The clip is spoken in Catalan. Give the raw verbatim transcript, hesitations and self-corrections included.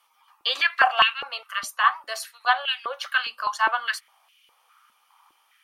Ella parlava mentrestant, desfogant l'enuig que li causaven les paraules.